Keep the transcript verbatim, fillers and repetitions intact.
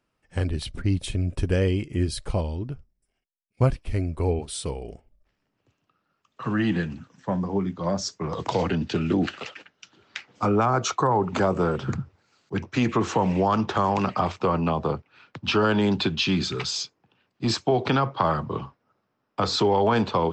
And his preaching today is called, What Can Go So? A reading from the Holy Gospel according to Luke. A large crowd gathered, with people from one town after another, journeying to Jesus. He spoke in a parable. A sower went out